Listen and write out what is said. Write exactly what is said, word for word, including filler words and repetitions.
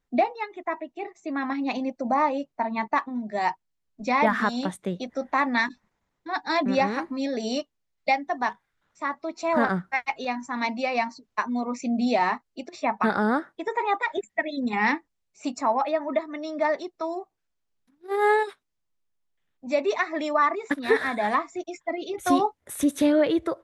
Dan yang kita pikir si mamahnya ini tuh baik, ternyata enggak. Jahat Jadi pasti. itu tanah, heeh, dia Mm-mm. hak milik. Dan tebak, satu cewek Heeh. yang sama dia yang suka ngurusin dia, itu siapa? Heeh. Itu ternyata istrinya si cowok yang udah meninggal itu. Ah, Jadi ahli warisnya adalah si istri si itu. si cewek itu